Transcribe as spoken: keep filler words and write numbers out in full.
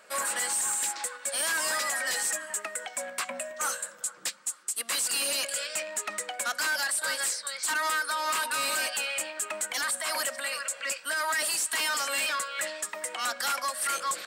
Your bitch get hit. My gun got a switch. Turn around, don't wanna get hit. And I stay with a blick. Lil' Ray, he stay on the lane. My gun go flip.